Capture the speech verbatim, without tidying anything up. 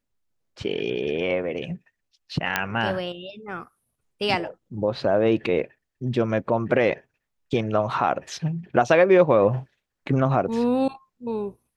Chévere. Qué Chama, bueno. Dígalo. vos sabéis que yo me compré Kingdom Hearts. La saga de videojuegos. Kingdom Hearts. Uh, uh.